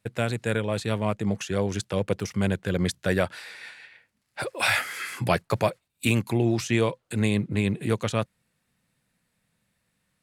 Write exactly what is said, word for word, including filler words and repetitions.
Vetää sitten erilaisia vaatimuksia uusista opetusmenetelmistä ja vaikkapa inkluusio, niin, niin joka saattaa